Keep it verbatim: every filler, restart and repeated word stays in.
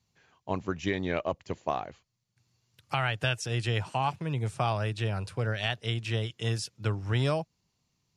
on Virginia up to five. All right, that's A J Hoffman. You can follow A J on Twitter at A J is the real.